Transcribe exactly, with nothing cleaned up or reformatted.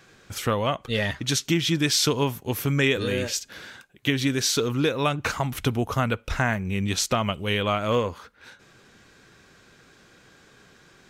throw up. Yeah. It just gives you this sort of, or for me at yeah. least, it gives you this sort of little uncomfortable kind of pang in your stomach where you're like, oh.